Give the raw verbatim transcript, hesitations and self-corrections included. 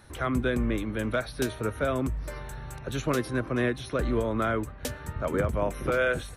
Camden, meeting with investors for the film. I just wanted to nip on here, just let you all know that we have our first